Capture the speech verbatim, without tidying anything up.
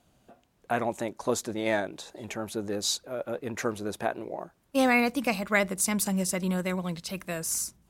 I don't think, close to the end in terms of this uh, in terms of this patent war. Yeah, I mean, I think I had read that Samsung has said, you know, they're willing to take this